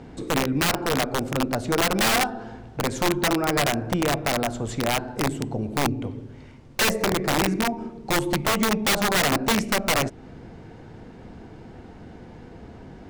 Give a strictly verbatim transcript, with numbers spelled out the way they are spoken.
en el marco de la confrontación armada resultan una garantía para la sociedad en su conjunto. Este mecanismo constituye un paso garantista para